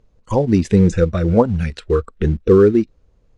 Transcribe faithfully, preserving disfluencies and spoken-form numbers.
All these things have by one night's work been thoroughly